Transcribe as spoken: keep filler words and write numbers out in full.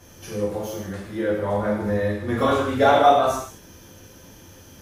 Cioè lo posso capire, però a me come, come cosa di gara